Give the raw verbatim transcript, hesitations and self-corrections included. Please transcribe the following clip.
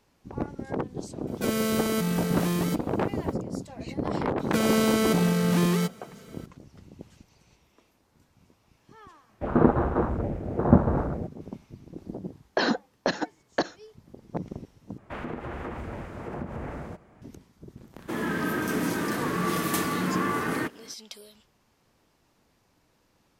armor and a sword. Okay, let's get started. Listen to him.